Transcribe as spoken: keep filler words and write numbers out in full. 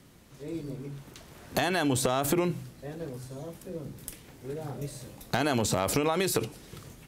أنا مسافر أنا مسافر إلى مصر أنا مسافر إلى مصر